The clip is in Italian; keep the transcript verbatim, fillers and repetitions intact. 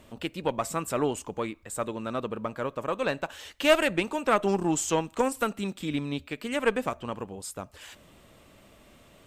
che tipo abbastanza losco, poi è stato condannato per bancarotta fraudolenta, che avrebbe incontrato un russo, Konstantin Kilimnik, che gli avrebbe fatto una proposta.